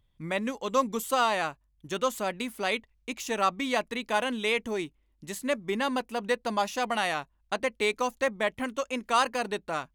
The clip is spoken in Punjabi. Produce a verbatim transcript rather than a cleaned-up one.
ਮੈਨੂੰ ਉਦੋਂ ਗੁੱਸਾ ਆਇਆ ਜਦੋਂ ਸਾਡੀ ਫ਼ਲਾਈਟ ਇੱਕ ਸ਼ਰਾਬੀ ਯਾਤਰੀ ਕਾਰਨ ਲੇਟ ਹੋਈ ਜਿਸ ਨੇ ਬਿਨਾਂ ਮਤਲਬ ਦੇ ਤਮਾਸ਼ਾ ਬਣਾਇਆ ਅਤੇ ਟੇਕ ਆੱਫ 'ਤੇ ਬੈਠਣ ਤੋਂ ਇਨਕਾਰ ਕਰ ਦਿੱਤਾ।